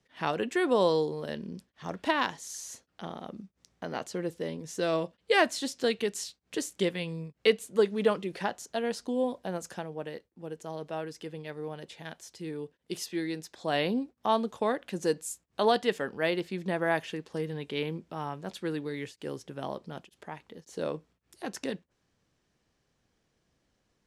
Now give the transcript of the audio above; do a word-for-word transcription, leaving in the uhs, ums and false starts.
how to dribble and how to pass, um, and that sort of thing. So yeah, it's just like, it's just giving, it's like, we don't do cuts at our school, and that's kind of what it what it's all about, is giving everyone a chance to experience playing on the court, because it's a lot different, right? If you've never actually played in a game, um, that's really where your skills develop, not just practice. So yeah, it's good.